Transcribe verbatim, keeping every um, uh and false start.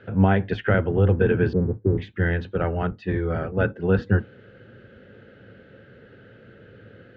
Mike describe a little bit of his industry experience, but I want to uh, let the listener